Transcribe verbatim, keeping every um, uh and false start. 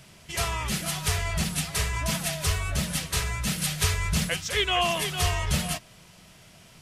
¡El Chino! ¡El Chino!